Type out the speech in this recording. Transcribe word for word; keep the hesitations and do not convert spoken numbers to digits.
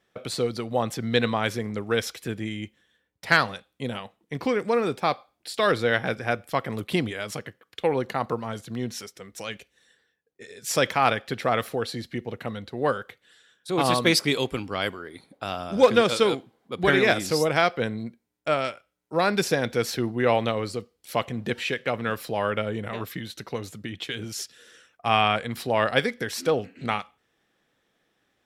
episodes at once and minimizing the risk to the talent, you know, including one of the top stars there had had fucking leukemia. It's like a totally compromised immune system. It's like it's psychotic to try to force these people to come into work. So it's um, just basically open bribery. Uh, well, no. So uh, what? Yeah. So what happened? Uh, Ron DeSantis, who we all know is a fucking dipshit governor of Florida, you know, yeah. refused to close the beaches uh, in Florida. I think they're still not